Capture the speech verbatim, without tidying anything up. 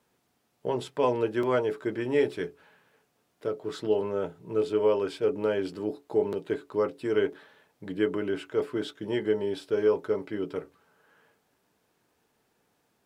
Он спал на диване в кабинете, так условно называлась одна из двух комнат их квартиры, где были шкафы с книгами и стоял компьютер.